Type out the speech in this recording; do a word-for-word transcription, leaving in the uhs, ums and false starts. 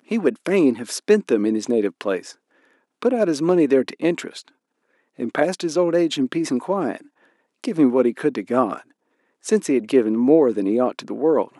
He would fain have spent them in his native place, put out his money there to interest, and passed his old age in peace and quiet, giving what he could to God, since he had given more than he ought to the world.